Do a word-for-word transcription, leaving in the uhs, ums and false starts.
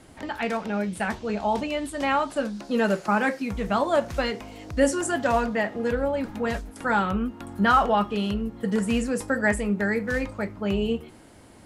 I don't know exactly all the ins and outs of, you know, the product you've developed, but this was a dog that literally went from not walking, the disease was progressing very, very quickly.